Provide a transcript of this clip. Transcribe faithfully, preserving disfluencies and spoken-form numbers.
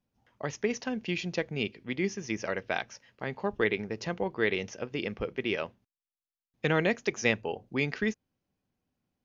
Our spacetime fusion technique reduces these artifacts by incorporating the temporal gradients of the input video. In our next example, we increase